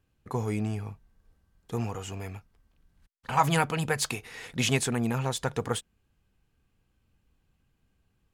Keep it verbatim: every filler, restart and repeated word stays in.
Koho jinýho. Tomu rozumím. Hlavně na plný pecky. Když něco není nahlas, tak to prostě...